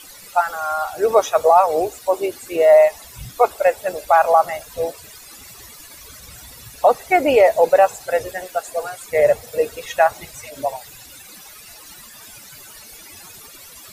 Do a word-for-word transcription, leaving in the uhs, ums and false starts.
pána Ľuboša Blahu z pozície podpredsedu parlamentu. Odkedy je obraz prezidenta Slovenskej republiky štátnym symbolom?